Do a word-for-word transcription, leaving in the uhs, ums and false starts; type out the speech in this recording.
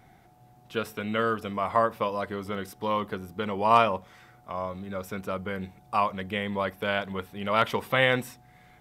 just the nerves and my heart felt like it was going to explode because it's been a while, um, you know, since I've been out in a game like that and with, you know, actual fans.